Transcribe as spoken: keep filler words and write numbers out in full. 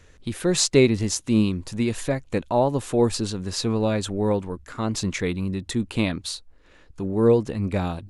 He first stated his theme to the effect that all the forces of the civilized world were concentrating into two camps, the world and God.